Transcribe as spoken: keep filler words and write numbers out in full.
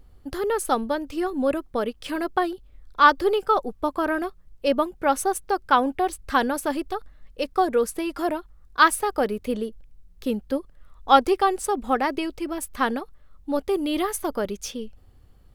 ଧନ ସମ୍ବନ୍ଧୀୟ ମୋର ପରୀକ୍ଷଣ ପାଇଁ ଆଧୁନିକ ଉପକରଣ ଏବଂ ପ୍ରଶସ୍ତ କାଉଣ୍ଟର୍ ସ୍ଥାନ ସହିତ ଏକ ରୋଷେଇ ଘର ଆଶା କରିଥିଲି, କିନ୍ତୁ ଅଧିକାଂଶ ଭଡ଼ା ଦେଉଥିବା ସ୍ଥାନ ମୋତେ ନିରାଶ କରିଛି।